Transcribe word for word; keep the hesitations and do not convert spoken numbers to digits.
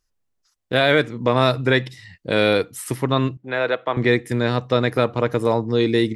Ya evet, bana direkt e, sıfırdan neler yapmam gerektiğini, hatta ne kadar para kazandığıyla ilgili